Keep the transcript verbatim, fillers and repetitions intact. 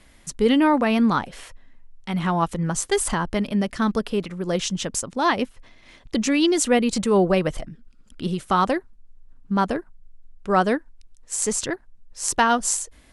has been in our way in life, and how often must this happen in the complicated relationships of life, the dream is ready to do away with him, be he father, mother, brother, sister, spouse,